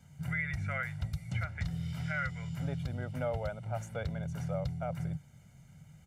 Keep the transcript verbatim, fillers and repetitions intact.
Really sorry, traffic terrible. Literally moved nowhere in the past thirty minutes or so, absolutely.